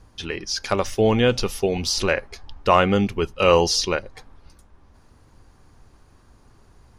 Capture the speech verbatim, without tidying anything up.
Angeles, California to form Slick, Diamond with Earl Slick.